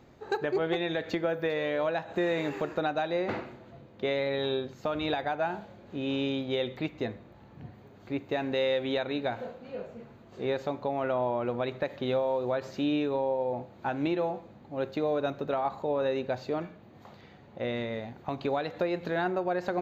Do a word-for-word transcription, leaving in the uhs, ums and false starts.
Después vienen los chicos de Holaste en Puerto Natales, que es el Sony, la Cata y, y el Cristian. Cristian de Villarrica. Ellos son como los, los baristas que yo igual sigo, admiro, como los chicos de tanto trabajo, dedicación. Eh, aunque igual estoy entrenando para esa